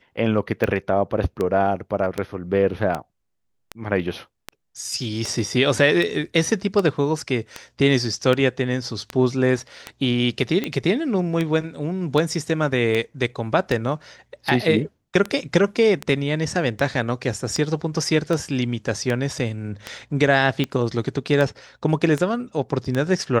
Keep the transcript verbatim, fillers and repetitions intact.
en lo que te retaba para explorar, para resolver, o sea, maravilloso. Sí, sí, sí. O sea, e- e- ese tipo de juegos que tienen su historia, tienen sus puzzles y que, tiene- que tienen un muy buen, un buen sistema de, de combate, ¿no? Ah, Sí, sí, eh, creo que, creo que tenían esa ventaja, ¿no? Que hasta cierto punto ciertas limitaciones en gráficos, lo que tú quieras, como que les daban oportunidad de explorar